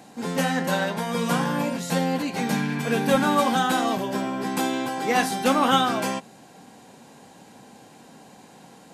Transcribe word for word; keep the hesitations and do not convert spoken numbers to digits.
that I would like to say to you, but I don't know how. Yes, I don't know how.